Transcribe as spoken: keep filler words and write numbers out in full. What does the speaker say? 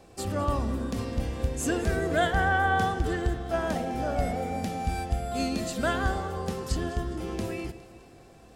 Strong, surrounded by love, each mountain